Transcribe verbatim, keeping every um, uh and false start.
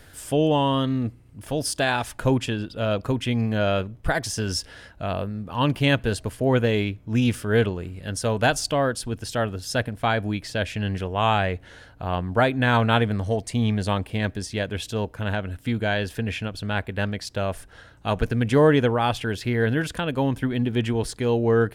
full on, full staff coaches, uh, coaching uh, practices um, on campus before they leave for Italy. And so that starts with the start of the second five-week session in July. Um, right now, not even the whole team is on campus yet. They're still kind of having a few guys finishing up some academic stuff. Uh, but the majority of the roster is here, and they're just kind of going through individual skill work,